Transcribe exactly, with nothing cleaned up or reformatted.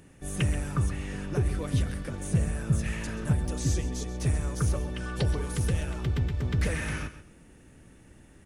ライフは百貨店じゃないと信じてそう微笑せ